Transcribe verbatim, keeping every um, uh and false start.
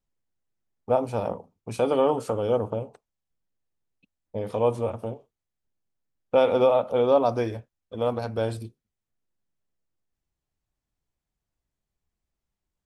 لا مش ه... مش عايز اغيره، مش هغيره فاهم. يعني خلاص بقى فاهم. لا الاضاءة الاضاءة العادية اللي انا ما بحبهاش دي.